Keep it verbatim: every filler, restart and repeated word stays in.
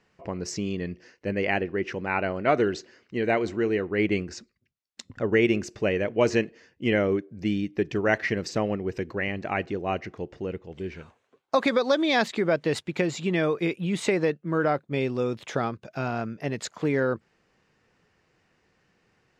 on the scene, and then they added Rachel Maddow and others. You know, that was really a ratings a ratings play. That wasn't, you know, the the direction of someone with a grand ideological political vision. Okay, but let me ask you about this, because, you know, it, you say that Murdoch may loathe Trump, um, and it's clear